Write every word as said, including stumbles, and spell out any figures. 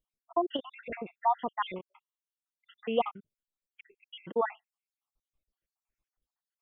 พรุ่งนี้คือราชการหรือยังด้วย